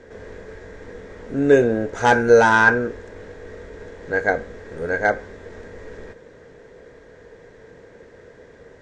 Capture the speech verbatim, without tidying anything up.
หนึ่งพันล้านนะครับดูนะครับ